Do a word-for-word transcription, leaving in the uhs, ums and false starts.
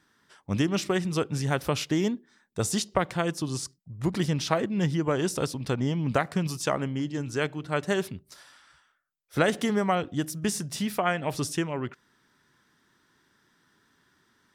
Und dementsprechend sollten sie halt verstehen, dass Sichtbarkeit so das wirklich Entscheidende hierbei ist als Unternehmen. Und da können soziale Medien sehr gut halt helfen. Vielleicht gehen wir mal jetzt ein bisschen tiefer ein auf das Thema Recruiting.